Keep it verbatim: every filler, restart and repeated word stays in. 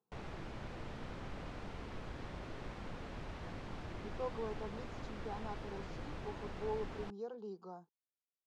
Итоговая таблица чемпионата России по футболу Премьер-лига.